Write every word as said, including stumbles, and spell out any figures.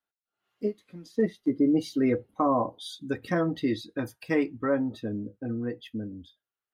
It consisted initially of parts the counties of Cape Breton and Richmond.